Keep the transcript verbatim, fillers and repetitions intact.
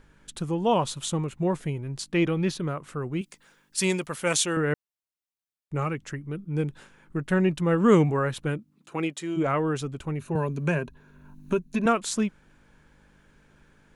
to the loss of so much morphine and stayed on this amount for a week, seeing the professor every hypnotic treatment, and then returning to my room where I spent twenty-two hours of the twenty-four on the bed, but did not sleep.